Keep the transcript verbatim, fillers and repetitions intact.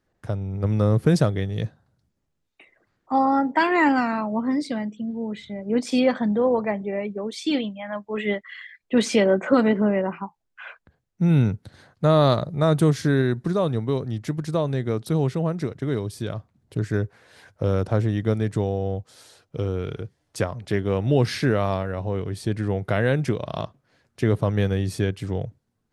看能不能分享给你。哦，当然啦，我很喜欢听故事，尤其很多我感觉游戏里面的故事就写的特别特别的好。嗯，那那就是不知道你有没有，你知不知道那个《最后生还者》这个游戏啊？就是，呃，它是一个那种，呃，讲这个末世啊，然后有一些这种感染者啊，这个方面的一些这种。